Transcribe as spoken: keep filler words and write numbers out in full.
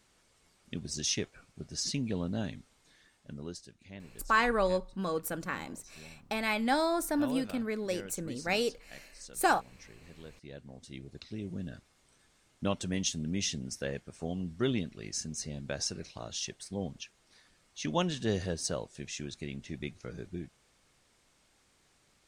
It was the ship with the singular name and the list of candidates. Spiral mode sometimes. And I know some However, of you can relate to me, right? So, had left the Admiralty with a clear winner. Not to mention the missions they had performed brilliantly since the Ambassador-class ship's launch. She wondered to herself if she was getting too big for her boot.